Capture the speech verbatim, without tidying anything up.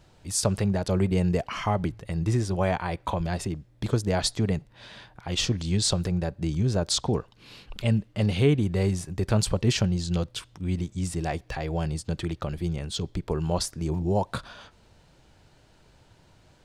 It's something that's already in their habit, and this is where I come. I say, because they are students, I should use something that they use at school. And in Haiti, there is the transportation is not really easy like Taiwan. It's not really convenient, so people mostly walk.